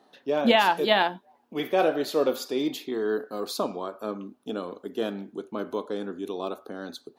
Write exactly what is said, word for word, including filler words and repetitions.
Yeah. Yeah. It, yeah. We've got every sort of stage here, or somewhat. Um, you know, again, with my book, I interviewed a lot of parents, but